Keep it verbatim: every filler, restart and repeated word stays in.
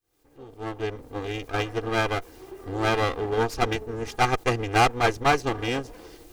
Ainda não era, não era, o orçamento não estava terminado, mas mais ou menos